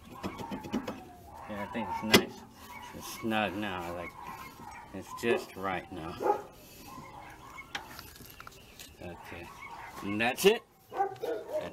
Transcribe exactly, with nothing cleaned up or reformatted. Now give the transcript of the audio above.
Yeah, I think it's nice. It's snug now. Like, it's just right now. Okay. And that's it.